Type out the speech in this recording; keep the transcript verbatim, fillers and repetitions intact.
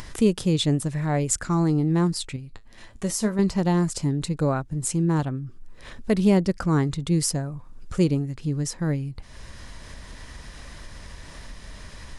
the occasions of Harry's calling in Mount Street, the servant had asked him to go up and see Madame, but he had declined to do so, pleading that he was hurried.